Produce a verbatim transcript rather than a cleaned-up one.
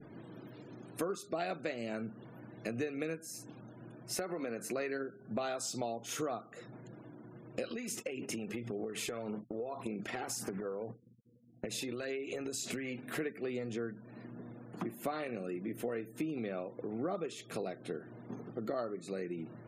first by a van, and then minutes, several minutes later, by a small truck. At least eighteen people were shown walking past the girl as she lay in the street, critically injured, finally before a female rubbish collector, a garbage lady,